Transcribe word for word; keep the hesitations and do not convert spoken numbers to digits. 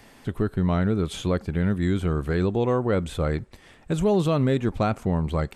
A quick reminder that selected interviews are available at our website, as well as on major platforms like